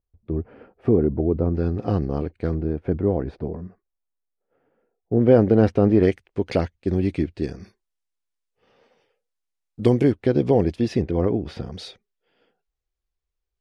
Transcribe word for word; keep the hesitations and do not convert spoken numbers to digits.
förebådande en annalkande februaristorm. Hon vände nästan direkt på klacken och gick ut igen. De brukade vanligtvis inte vara osams.